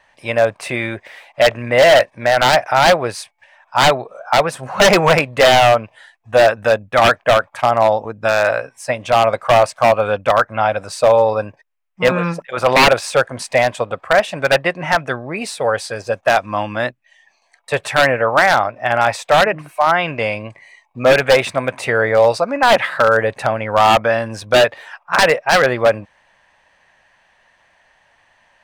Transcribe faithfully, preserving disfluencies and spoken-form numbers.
you know, to admit, man, I, I was, I, I was way, way down the, the dark, dark tunnel with the Saint John of the Cross called it a dark night of the soul. And it mm. was, it was a lot of circumstantial depression, but I didn't have the resources at that moment to turn it around. And I started finding motivational materials. I mean, I'd heard of Tony Robbins, but I, did, I really wasn't